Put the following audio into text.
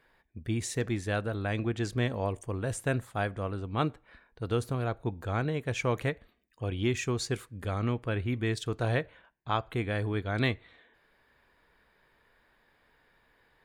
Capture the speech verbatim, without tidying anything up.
बीस से भी ज़्यादा लैंग्वेजेस में, all for less than five dollars a month. तो दोस्तों, अगर आपको गाने का शौक़ है और ये शो सिर्फ गानों पर ही बेस्ड होता है, आपके गाए हुए गाने,